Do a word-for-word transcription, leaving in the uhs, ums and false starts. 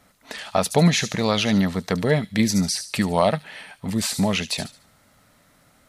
А с помощью приложения вэ тэ бэ Business кью ар вы сможете